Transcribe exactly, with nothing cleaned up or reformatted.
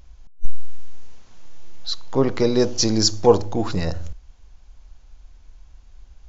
сколько лет телеспорт кухня